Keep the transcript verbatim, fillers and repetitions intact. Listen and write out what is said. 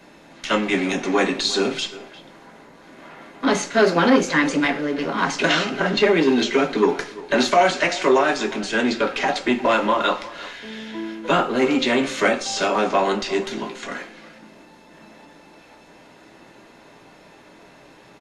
I'm giving it the weight it deserves. Well, I suppose one of these times he might really be lost, right? Jerry's indestructible. And as far as extra lives are concerned, he's got cats beat by a mile. But Lady Jane frets, so I volunteered to look for him.